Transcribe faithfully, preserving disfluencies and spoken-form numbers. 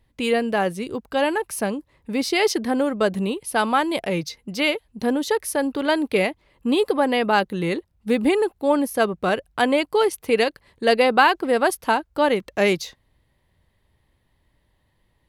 तीरन्दाजी उपकरणक सङ्ग विशेष धनुर्बंधनी सामान्य अछि जे धनुषक सन्तुलनकेँ नीक बनयबाक लेल विभिन्न कोणसब पर अनेको स्थिरक लगयबाक व्यवस्था करैत अछि।